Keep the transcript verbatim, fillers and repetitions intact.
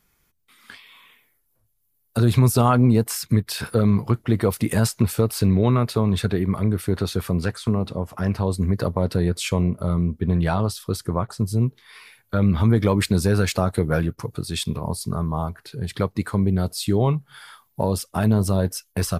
Also ich muss sagen, jetzt mit ähm, Rückblick auf die ersten vierzehn Monate, und ich hatte eben angeführt, dass wir von sechshundert auf tausend Mitarbeiter jetzt schon ähm, binnen Jahresfrist gewachsen sind, ähm, haben wir, glaube ich, eine sehr, sehr starke Value Proposition draußen am Markt. Ich glaube, die Kombination aus einerseits S A